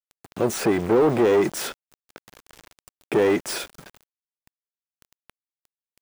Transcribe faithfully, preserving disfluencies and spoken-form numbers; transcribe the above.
let's see, Bill Gates, Gates,